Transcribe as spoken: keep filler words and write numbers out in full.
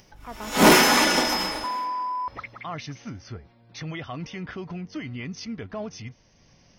二八岁，二十四岁，成为航天科工最年轻的高级。